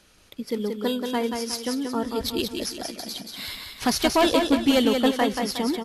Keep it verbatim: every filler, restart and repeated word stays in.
It's a local file system or H D F S file system. First of all, it would be a local file system.